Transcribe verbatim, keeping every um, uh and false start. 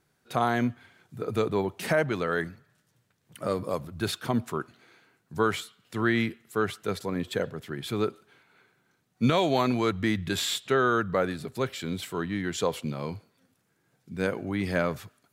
time, the, the, the vocabulary of, of discomfort. Verse three, First Thessalonians chapter three. So that no one would be disturbed by these afflictions, for you yourselves know that we have